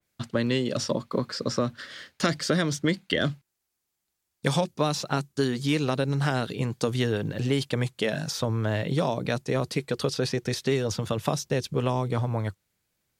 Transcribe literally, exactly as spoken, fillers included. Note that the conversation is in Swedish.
att mig nya saker också. Så tack så hemskt mycket. Jag hoppas att du gillade den här intervjun lika mycket som jag. Att jag tycker, trots att jag sitter i styrelsen för en fastighetsbolag, jag har många